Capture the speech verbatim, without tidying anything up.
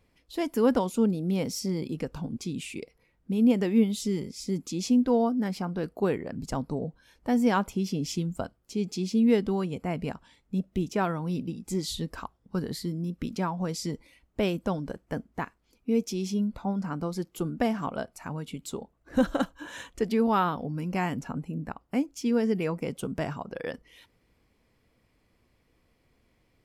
所以紫微斗数里面是一个统计学，明年的运势是吉星多，那相对贵人比较多，但是也要提醒新粉，其实吉星越多也代表你比较容易理智思考，或者是你比较会是被动的等待，因为吉星通常都是准备好了才会去做这句话我们应该很常听到，诶，机会是留给准备好的人。